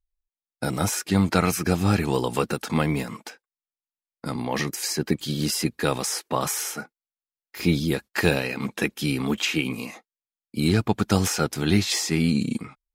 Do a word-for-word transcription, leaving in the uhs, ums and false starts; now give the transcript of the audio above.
Она с кем-то разговаривала в этот момент. А может, все-таки Ясикава спасся? Кьякаем такие мучения. Я попытался отвлечься и...